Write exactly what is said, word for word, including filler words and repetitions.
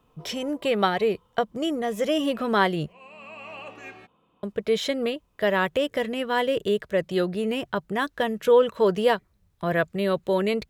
घिन के मारे अपनी नजरें ही घुमा लीं। कॉम्पिटिशन में कराटे करने वाले एक प्रतियोगी ने अपना कंट्रोल खो दिया और अपने ऑपोनेंट